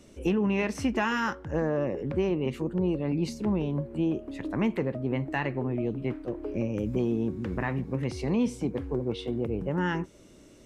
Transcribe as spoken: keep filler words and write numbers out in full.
E l'università eh, deve fornire gli strumenti, certamente per diventare, come vi ho detto, eh, dei bravi professionisti per quello che sceglierete, ma anche